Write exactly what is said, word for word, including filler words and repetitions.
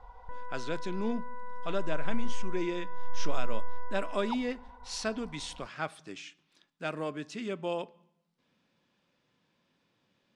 حضرت نوح حالا در همین سوره شعرا در آیه صد و بیست و هفتش در رابطه با